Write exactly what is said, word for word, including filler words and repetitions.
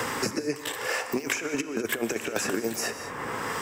nie przechodziły do piątej klasy, więc